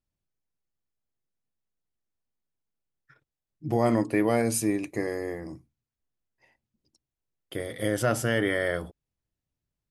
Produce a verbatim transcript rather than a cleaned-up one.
Bueno, te iba a decir que, que esa serie